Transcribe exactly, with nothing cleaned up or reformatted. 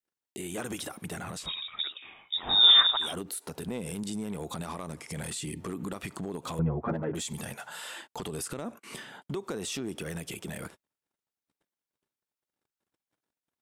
えー、やるべきだみたいな話。やるっつったってね、エンジニアにはお金払わなきゃいけないし、グラフィックボード買うにはお金がいるしみたいなことですから、どっかで収益は得なきゃいけないわけ。